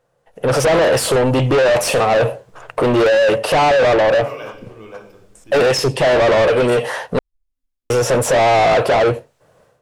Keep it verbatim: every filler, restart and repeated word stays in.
Il nostro esame è su un D B relazionale, quindi è chiave e valore. L'ho letto, l'ho letto. Sì. È su chiave e valore, quindi non è senza chiavi.